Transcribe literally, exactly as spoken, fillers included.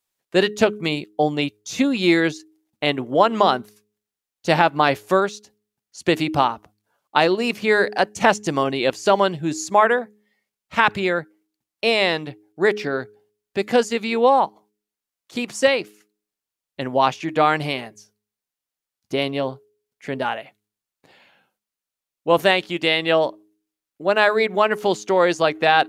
that it took me only two years and one month to have my first Spiffy Pop. I leave here a testimony of someone who's smarter, happier, and richer because of you all. Keep safe and wash your darn hands. Daniel Trindade. Well, thank you, Daniel. When I read wonderful stories like that,